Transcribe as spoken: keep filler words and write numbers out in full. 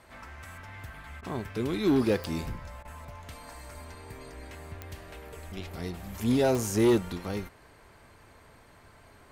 Oh, tem um Yugi aqui. Vai vir azedo, vai.